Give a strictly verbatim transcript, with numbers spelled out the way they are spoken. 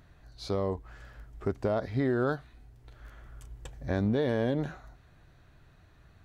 So put that here, and then